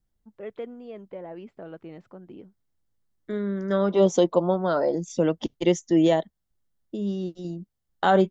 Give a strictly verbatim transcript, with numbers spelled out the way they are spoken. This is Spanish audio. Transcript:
un pretendiente a la vista o lo tiene escondido. Mm, no, yo soy como Mabel, solo quiero estudiar. Y ahorita